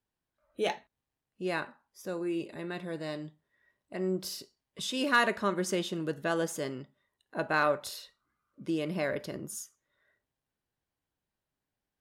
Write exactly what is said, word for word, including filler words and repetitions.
Yeah. Yeah. So we, I met her then. And she had a conversation with Velicen about the inheritance.